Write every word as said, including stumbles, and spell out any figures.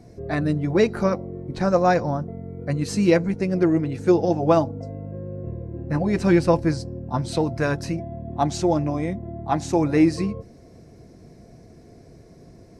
and then you wake up, you turn the light on, and you see everything in the room and you feel overwhelmed. Then what you tell yourself is, I'm so dirty, I'm so annoying, I'm so lazy,